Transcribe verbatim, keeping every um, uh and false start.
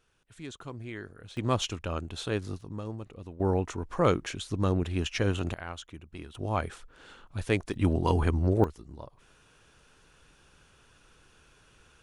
If he has come here, as he must have done, to say that the moment of the world's reproach is the moment he has chosen to ask you to be his wife, I think that you will owe him more than love.